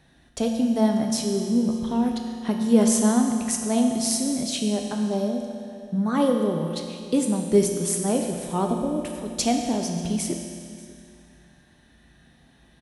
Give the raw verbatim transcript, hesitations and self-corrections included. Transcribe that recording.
Taking them into a room apart, Hagia-san exclaimed as soon as she had unveiled, "My lord, is not this the slave your father bought for ten thousand pieces?"